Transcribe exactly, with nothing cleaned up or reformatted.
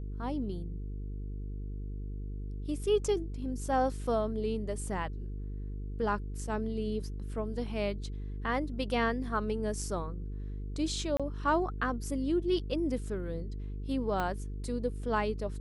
I mean. He seated himself firmly in the saddle, plucked some leaves from the hedge, and began humming a song, to show how absolutely indifferent he was to the flight of